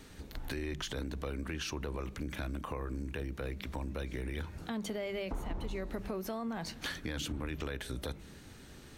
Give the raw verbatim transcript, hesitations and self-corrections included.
They extend the boundaries so development can occur in Derrybeg, Gibbonbeg area. And today they accepted your proposal on that? Yes, I'm very delighted that